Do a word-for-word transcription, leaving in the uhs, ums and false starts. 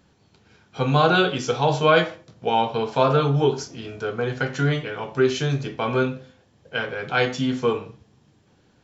Her mother is a housewife, while her father works in the manufacturing and operations department at an I T firm.